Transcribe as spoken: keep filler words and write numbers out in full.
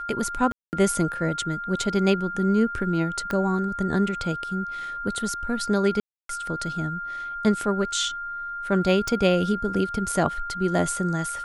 It was probably this encouragement which had enabled the new premier to go on with an undertaking which was personally distasteful to him, and for which, from day to day, he believed himself to be less and less